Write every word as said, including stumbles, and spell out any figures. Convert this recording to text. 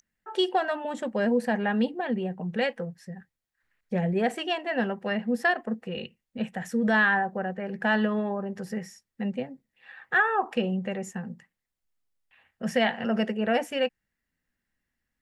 Aquí cuando mucho puedes usar la misma el día completo, o sea, ya al día siguiente no lo puedes usar porque está sudada, acuérdate del calor, entonces, ¿me entiendes? Ah, ok, interesante. O sea, lo que te quiero decir es